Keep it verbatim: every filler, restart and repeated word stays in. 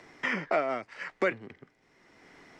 uh, but